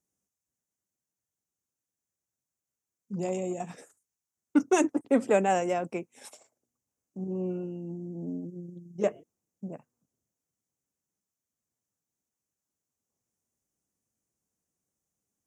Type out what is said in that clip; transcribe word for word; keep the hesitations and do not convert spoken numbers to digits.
Ya, ya, ya. Nada, ya, okey. Mm, ya, ya.